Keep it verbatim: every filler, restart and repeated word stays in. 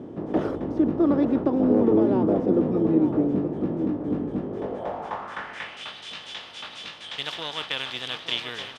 Sipto nakikita kong lumalakad sa loob ng building. Pinakuha ko pero hindi na nag-trigger eh.